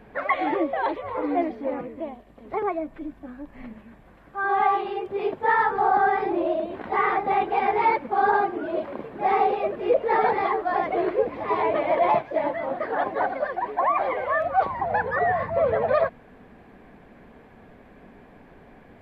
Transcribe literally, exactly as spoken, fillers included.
Nem vagy ezt vissza. Ha én visszavolni, hát engedett fogni, de én vissza nem vagyok, engedett se fogni.